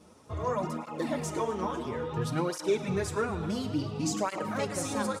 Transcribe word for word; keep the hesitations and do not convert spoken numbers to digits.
What the heck's going on here? There's no escaping this room. Maybe he's trying to fake us out.